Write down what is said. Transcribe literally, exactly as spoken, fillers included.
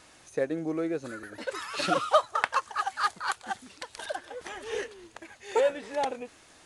setting ভুল হয়ে গেছে নাকি